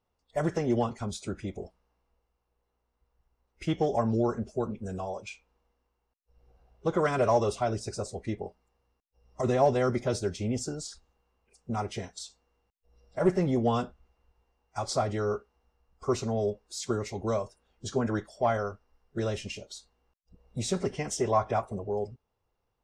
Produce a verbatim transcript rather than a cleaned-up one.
Everything you want comes through people. People are more important than knowledge. Look around at all those highly successful people. Are they all there because they're geniuses? Not a chance. Everything you want outside your personal spiritual growth is going to require relationships. You simply can't stay locked out from the world.